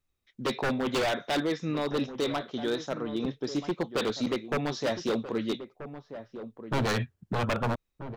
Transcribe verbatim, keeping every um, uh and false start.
de cómo llevar, tal vez no del tema que yo desarrollé en específico, pero sí de cómo se hacía un proyecto. Ok, esa parte